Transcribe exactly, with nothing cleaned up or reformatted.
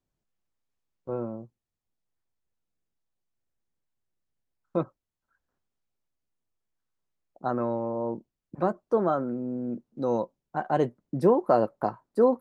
うん。あの、バットマンの、ああれ、ジョーカーか。ジョー